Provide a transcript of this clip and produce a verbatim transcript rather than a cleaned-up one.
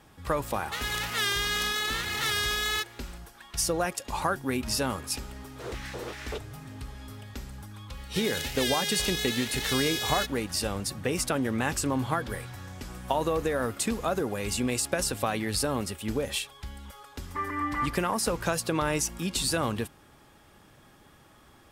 Profile. Select heart rate zones. Here, the watch is configured to create heart rate zones based on your maximum heart rate, although there are two other ways you may specify your zones if you wish. You can also customize each zone to